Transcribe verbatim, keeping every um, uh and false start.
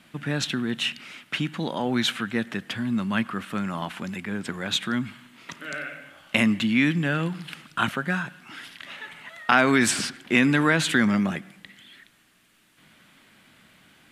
Oh, Pastor Rich, people always forget to turn the microphone off when they go to the restroom. And do you know, I forgot. I was in the restroom and I'm like,